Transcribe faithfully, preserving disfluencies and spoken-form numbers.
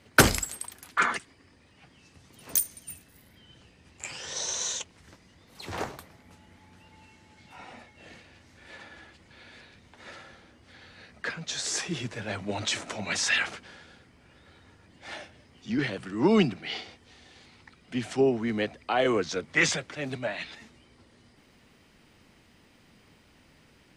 Can't you see that I want you for myself? You have ruined me. Before we met, I was a disciplined man.